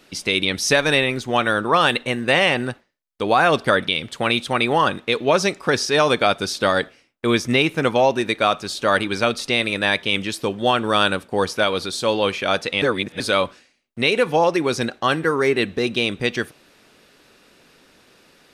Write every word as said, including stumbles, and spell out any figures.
Stadium, seven innings, one earned run, and then the wild card game, twenty twenty-one. It wasn't Chris Sale that got the start. It was Nathan Eovaldi that got the start. He was outstanding in that game. Just the one run, of course, that was a solo shot to Anthony. So Nate Eovaldi was an underrated big game pitcher.